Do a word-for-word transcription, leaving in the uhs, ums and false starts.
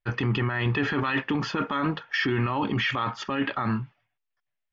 Er gehört dem Gemeindeverwaltungsverband Schönau im Schwarzwald an.